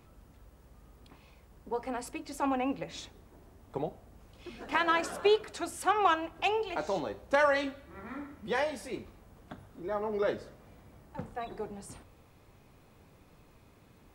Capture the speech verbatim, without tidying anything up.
Well, can I speak to someone English? Comment? Can I speak to someone English? Attendez. Terry, mm-hmm. Viens ici. Il est en anglaise. Oh, thank goodness.